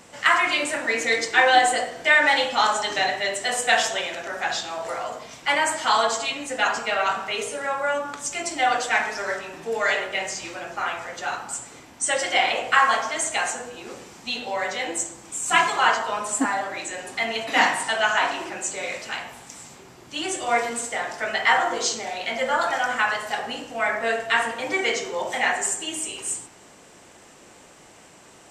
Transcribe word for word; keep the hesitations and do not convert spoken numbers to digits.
After doing some research, I realized that there are many positive benefits, especially in the professional world. And as college students about to go out and face the real world, it's good to know which factors are working for and against you when applying for jobs. So today, I'd like to discuss with you the origins, psychological and societal reasons, and the effects of the high-income stereotype. These origins stem from the evolutionary and developmental habits that we form both as an individual and as a species.